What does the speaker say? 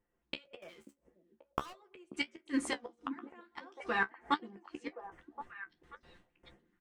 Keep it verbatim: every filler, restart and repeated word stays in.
It is. All of these digits and symbols are found elsewhere on the computer.